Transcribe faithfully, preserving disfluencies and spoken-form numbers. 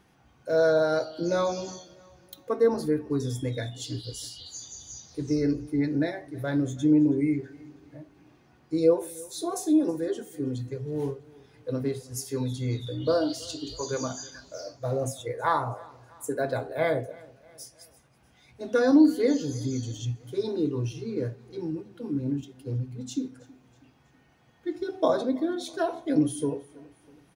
uh, não podemos ver coisas negativas que, de, que, né, que vai nos diminuir. Né? E eu sou assim, eu não vejo filme de terror, eu não vejo esses filmes de bang, esse tipo de programa uh, Balanço Geral, Cidade Alerta. Então eu não vejo vídeos de quem me elogia e muito menos de quem me critica. Porque pode me criticar, eu não sou